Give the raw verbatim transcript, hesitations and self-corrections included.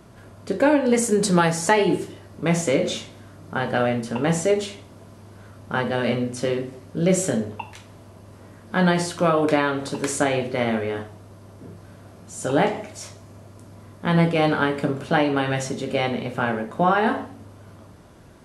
To go and listen to my saved message, I go into message, I go into listen, and I scroll down to the saved area. Select, and again I can play my message again if I require.